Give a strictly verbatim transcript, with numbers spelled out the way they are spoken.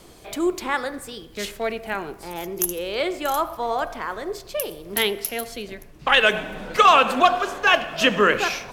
Two talents each. Here's forty talents. And here's your four talents change. Thanks. Hail Caesar. By the gods, what was that gibberish?